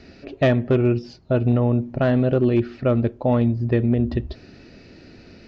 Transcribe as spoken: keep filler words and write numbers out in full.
Greek emperors are known primarily from the coins they minted.